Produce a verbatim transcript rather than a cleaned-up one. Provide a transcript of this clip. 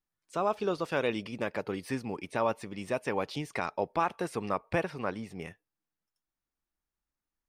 Cała filozofia religijna katolicyzmu i cała cywilizacja łacińska oparte są na personalizmie